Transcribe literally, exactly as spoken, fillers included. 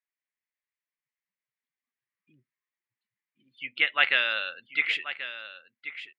you get like a diction, like a diction,